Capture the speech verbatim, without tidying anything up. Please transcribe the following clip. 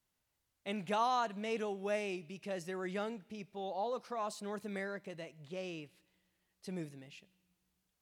And God made a way because there were young people all across North America that gave to move the mission.